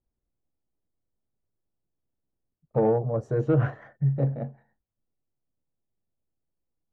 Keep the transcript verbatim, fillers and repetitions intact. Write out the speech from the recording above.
¿Cómo es eso?